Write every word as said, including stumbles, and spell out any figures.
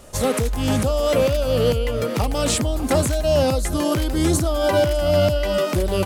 حسرت دیداره همش منتظره از دوری بیزاره دل